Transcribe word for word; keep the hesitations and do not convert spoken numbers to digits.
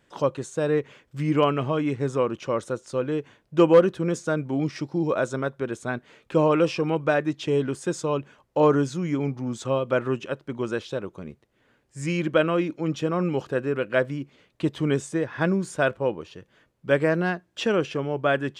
خاکستر ویرانه‌های هزار و چهارصد ساله دوباره تونستن به اون شکوه و عظمت برسن که حالا شما بعد چهل و سه سال آرزوی اون روزها و رجعت به گذشته رو کنید. زیربنایی اونچنان مقتدر و قوی که تونسته هنوز سرپا باشه. وگرنه چرا شما بعد